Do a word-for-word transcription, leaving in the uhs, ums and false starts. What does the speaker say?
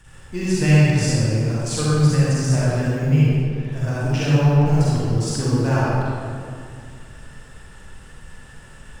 It is vain to say that circumstances have been unique and that the general principle is still valid.